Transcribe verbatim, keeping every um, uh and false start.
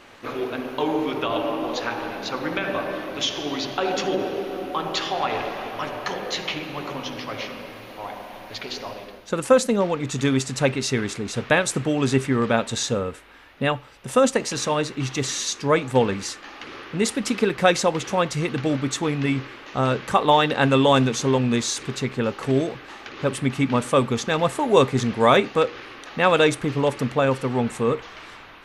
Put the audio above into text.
and overdub what's happening. So remember, the score is eight all. I'm tired. I've got to keep my concentration. All right, let's get started. So the first thing I want you to do is to take it seriously. So bounce the ball as if you're about to serve. Now, the first exercise is just straight volleys. In this particular case, I was trying to hit the ball between the uh, cut line and the line that's along this particular court. Helps me keep my focus. Now, my footwork isn't great, but nowadays people often play off the wrong foot.